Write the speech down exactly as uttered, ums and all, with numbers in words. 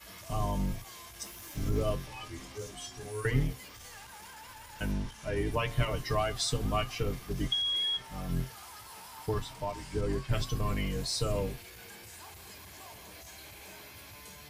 um, the Bobby Joe story, and I like how it drives so much of the. Um, of course, Bobby Joe, your testimony is so